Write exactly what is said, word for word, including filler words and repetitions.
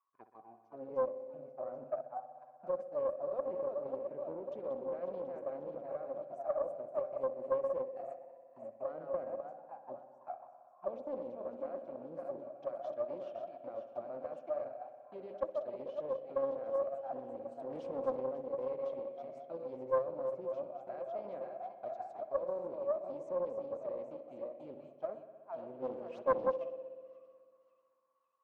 Dok se Lovrihovi preporučivo branije stanje prava pisaosta hiljadu deset neplantan od moždani plantati nisu čak što više naučna Madagaskara, jer je čak što više pleonazam ili suvišno gomilanje reči čistog ili veoma sličnog značenja, a će se govoru i pisanju upotrebiti ili čak ili što više.